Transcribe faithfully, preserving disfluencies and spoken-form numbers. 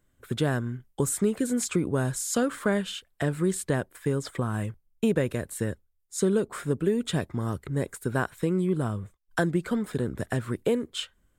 for gem, or sneakers and streetwear so fresh, every step feels fly. eBay gets it. So look for the blue check mark next to that thing you love and be confident that every inch,